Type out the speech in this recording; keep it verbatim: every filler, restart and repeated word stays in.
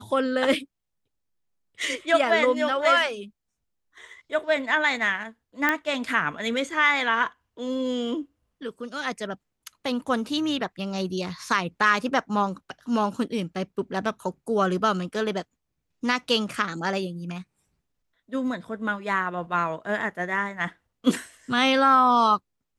คนเลย ยกอย่าเว้นลมยกเว้นนะเว้ยยกเว้นอะไรนะหน้าเกรงขามอันนี้ไม่ใช่ละอืมหรือคุณอ้นอาจจะแบบเป็นคนที่มีแบบยังไงเดียสายตาที่แบบมองมองคนอื่นไปปุ๊บแล้วแบบเขากลัวหรือเปล่ามันก็เลยแบบหน้าเกรงขามอะไรอย่างนี้ไหมดูเหมือนคนเมายาเบาๆเอออาจจะได้นะ ไม่หรอก